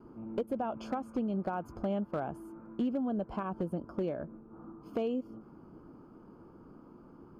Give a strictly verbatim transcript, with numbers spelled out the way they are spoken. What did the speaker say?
It's about trusting in God's plan for us, even when the path isn't clear. Faith,